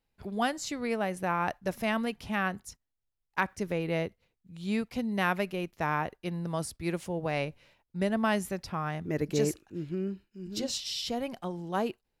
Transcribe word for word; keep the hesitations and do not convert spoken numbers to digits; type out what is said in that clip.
Once you realize that the family can't activate it, you can navigate that in the most beautiful way. Minimize the time. Mitigate. Just, mm-hmm, mm-hmm. just shedding a light